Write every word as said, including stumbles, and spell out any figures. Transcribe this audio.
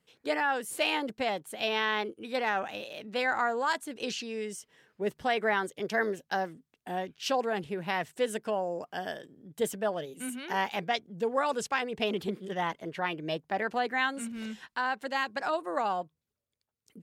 you know, sand pits. And, you know, there are lots of issues with playgrounds in terms of uh, children who have physical uh, disabilities. Mm-hmm. Uh, and, but the world is finally paying attention to that and trying to make better playgrounds mm-hmm. uh, for that. But overall,